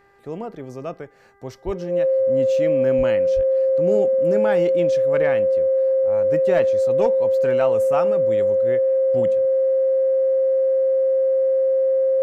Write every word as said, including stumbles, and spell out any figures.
кілометрів і задати пошкодження нічим не менше. Тому немає інших варіантів. Дитячий садок обстріляли саме бойовики Путіна.